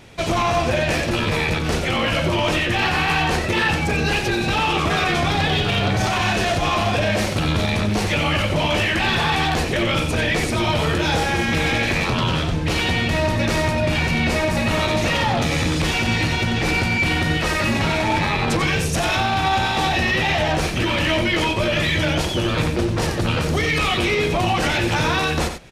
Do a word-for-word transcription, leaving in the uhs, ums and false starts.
We gonna keep on right high.